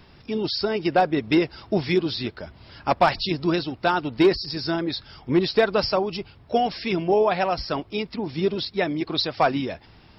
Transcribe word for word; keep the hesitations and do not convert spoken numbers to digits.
e no sangue da bebê o vírus Zika. A partir do resultado desses exames, o Ministério da Saúde confirmou a relação entre o vírus e a microcefalia.